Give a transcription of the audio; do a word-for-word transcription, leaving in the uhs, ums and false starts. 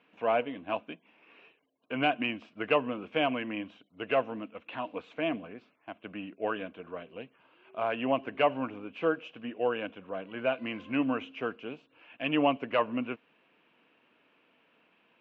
thriving and healthy. And that means the government of the family means the government of countless families have to be oriented rightly. Uh, you want the government of the church to be oriented rightly. That means numerous churches. And you want the government of